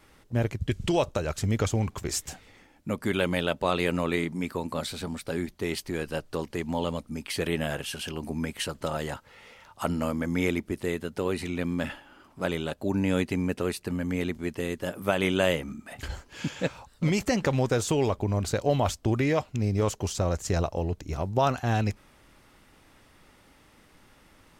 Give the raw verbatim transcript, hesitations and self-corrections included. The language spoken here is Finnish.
merkitty tuottajaksi, Mika Sundqvist? No kyllä meillä paljon oli Mikon kanssa semmoista yhteistyötä, että oltiin molemmat mikserin ääressä silloin kun miksataan ja annoimme mielipiteitä toisillemme. Välillä kunnioitimme toistemme mielipiteitä, välillä emme. Mitenkä muuten sulla, kun on se oma studio, niin joskus sä olet siellä ollut ihan vaan ääni